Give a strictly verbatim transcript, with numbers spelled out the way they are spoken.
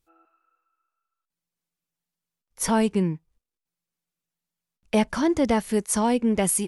Zeugen. Er konnte dafür zeugen, dass sie